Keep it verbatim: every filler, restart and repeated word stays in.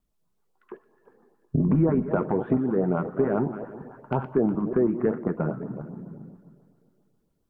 Bi aita posibleen artean hazten dute ikerketa.